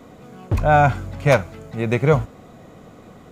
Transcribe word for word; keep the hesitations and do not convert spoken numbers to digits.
खैर, ये देख रहे हो,